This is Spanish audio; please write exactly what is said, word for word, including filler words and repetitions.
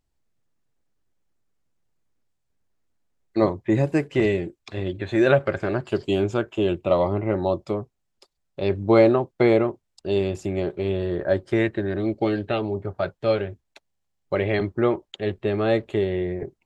No, fíjate que eh, yo soy de las personas que piensa que el trabajo en remoto es bueno, pero eh, sin, e- eh, hay que tener en cuenta muchos factores. Por ejemplo, el tema de que